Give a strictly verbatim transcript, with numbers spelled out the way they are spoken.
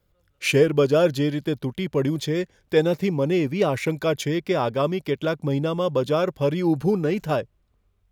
શેરબજાર જે રીતે તૂટી પડ્યું છે, તેનાથી મને એવી આશંકા છે કે આગામી કેટલાક મહિનામાં બજાર ફરી ઊભું નહીં થાય.